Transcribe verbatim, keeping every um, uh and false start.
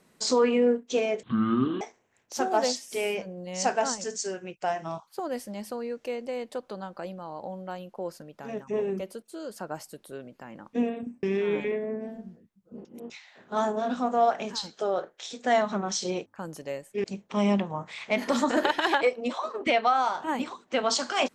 そういう系探して、探しつつみたいな。そうですね、そういう系でちょっとなんか今はオンラインコースみたいなのを受けつつ探しつつみたいな。うん。はい。あ、なるほど。え、ちょっと聞きたいお話。感じです。いっぱいあるわ。えっと、え、日本では、はい、日本では社会